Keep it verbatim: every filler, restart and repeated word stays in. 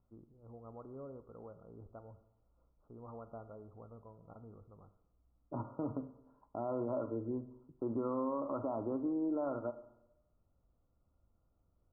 sí, es un amor y odio, pero bueno, ahí estamos, seguimos aguantando ahí, jugando con amigos nomás. Ay, ya, pues sí, pues yo, o sea, yo sí, la verdad,